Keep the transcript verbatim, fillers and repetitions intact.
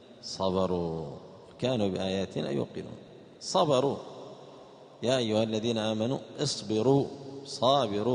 صبروا كانوا بآياتنا يوقنون. صبروا، يا أيها الذين آمنوا اصبروا صابروا